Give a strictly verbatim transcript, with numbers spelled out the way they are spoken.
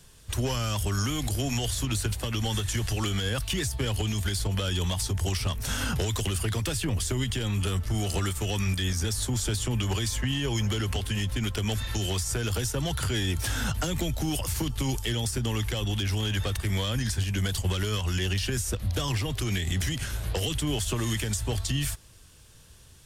Toire, le gros morceau de cette fin de mandature pour le maire qui espère renouveler son bail en mars prochain. Record de fréquentation ce week-end pour le forum des associations de Bressuire, une belle opportunité notamment pour celles récemment créées. Un concours photo est lancé dans le cadre des Journées du patrimoine. Il s'agit de mettre en valeur les richesses d'Argentonnay. Et puis, retour sur le week-end sportif.